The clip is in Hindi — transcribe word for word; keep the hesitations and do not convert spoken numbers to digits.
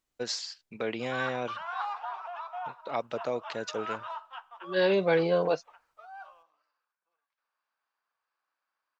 बस बढ़िया है यार। तो आप बताओ क्या चल रहा है? मैं भी बढ़िया हूँ बस।